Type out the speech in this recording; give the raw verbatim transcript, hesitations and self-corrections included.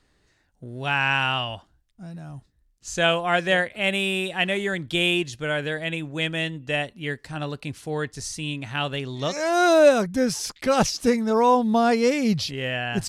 Wow. I know. So are there any, I know you're engaged, but are there any women that you're kind of looking forward to seeing how they look? Ugh, disgusting. They're all my age. Yeah. It's